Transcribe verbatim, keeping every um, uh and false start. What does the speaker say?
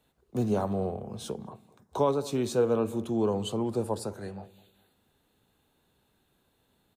Vediamo, insomma, cosa ci riserverà il futuro. Un saluto e forza Cremo.